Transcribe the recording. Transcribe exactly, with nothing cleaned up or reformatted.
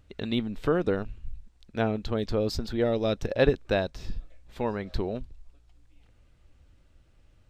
And even further, now in twenty twelve, since we are allowed to edit that forming tool,